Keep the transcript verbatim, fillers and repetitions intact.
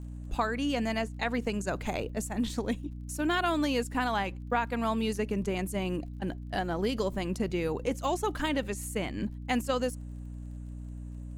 party and then as everything's okay, essentially. So not only is kind of like rock and roll music and dancing an, an illegal thing to do, it's also kind of a sin. And so this